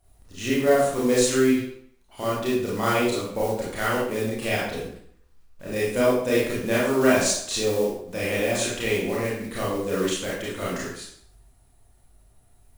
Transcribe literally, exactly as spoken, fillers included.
The geographical mystery haunted the minds of both the Count and the captain, and they felt they could never rest till they had ascertained what had become of their respective countries.